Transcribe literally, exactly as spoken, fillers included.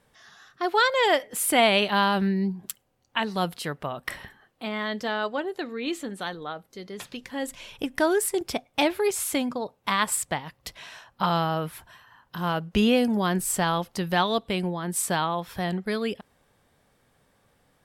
I want to say um, I loved your book. And uh, one of the reasons I loved it is because it goes into every single aspect of uh, being oneself, developing oneself, and really